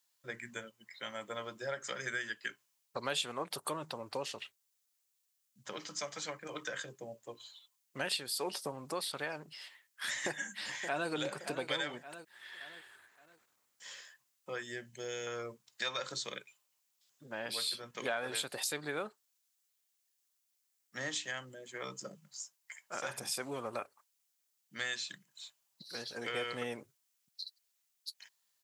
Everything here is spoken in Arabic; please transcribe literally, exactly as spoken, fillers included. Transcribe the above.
لا جدا على فكره، انا ده انا بديها لك سؤال هديه كده. طب ماشي، انا قلت القرن التمنتاشر. انت قلت تسعتاشر كده، قلت اخر التمنتاشر. ماشي بس قلت تمنتاشر يعني. انا اللي كنت بجاوب. طيب يلا اخر سؤال. ماشي يعني مش هتحسب لي ده؟ ماشي يا عم ماشي، ولا تزعل نفسك. هتحسبه ولا لا؟ ماشي ماشي ماشي. انا كده اتنين.